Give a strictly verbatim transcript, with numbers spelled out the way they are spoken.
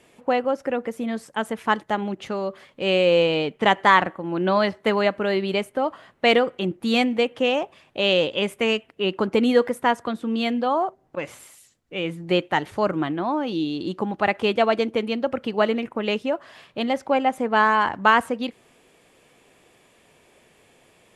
Juegos creo que sí nos hace falta mucho eh, tratar, como no es- te voy a prohibir esto, pero entiende que eh, este eh, contenido que estás consumiendo, pues es de tal forma, ¿no? Y, y como para que ella vaya entendiendo, porque igual en el colegio, en la escuela se va, va a seguir